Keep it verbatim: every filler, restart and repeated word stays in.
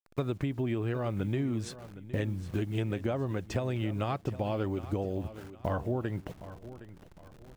of the people you'll hear on the news and the, in the government telling you not to bother with gold are hoarding